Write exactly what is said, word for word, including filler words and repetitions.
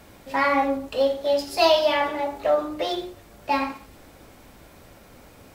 Antes que se llama trompeta.